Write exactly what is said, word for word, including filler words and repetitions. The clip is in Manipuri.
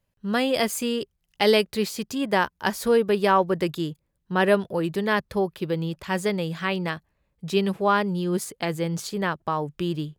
ꯃꯩ ꯑꯁꯤ ꯏꯂꯦꯛꯇ꯭ꯔꯤꯁꯤꯇꯤꯗ ꯑꯁꯣꯏꯕ ꯌꯥꯎꯕꯗꯒꯤ ꯃꯔꯝ ꯑꯣꯏꯗꯨꯅ ꯊꯣꯛꯈꯤꯕꯅꯤ ꯊꯥꯖꯅꯩ ꯍꯥꯏꯅ ꯖꯤꯟꯍ꯭ꯋꯥ ꯅ꯭ꯌꯨꯖ ꯑꯦꯖꯦꯟꯁꯤꯅ ꯄꯥꯎ ꯄꯤꯔꯤ꯫